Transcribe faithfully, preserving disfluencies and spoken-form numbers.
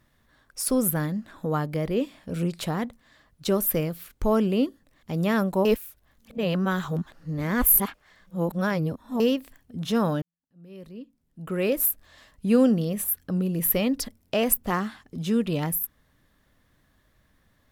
Susan, Wangari, Richard, Joseph, Pauline, Anyango, Rema, Nasa, Honganyo, Faith, John, Mary, Grace, Eunice, Millicent, Esther, Julius,